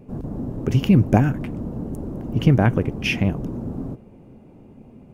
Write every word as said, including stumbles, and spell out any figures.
But he came back. He came back like a champ.